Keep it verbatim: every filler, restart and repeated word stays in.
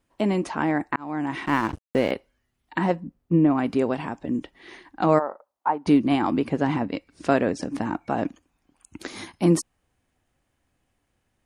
an entire hour and a half that I have no idea what happened, or I do now because I have photos of that. But and